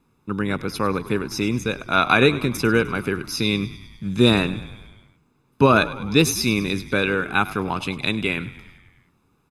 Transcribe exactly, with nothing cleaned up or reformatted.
to bring up as far as like favorite scenes. That uh, I didn't consider it my favorite scene then, but this scene is better after watching Endgame.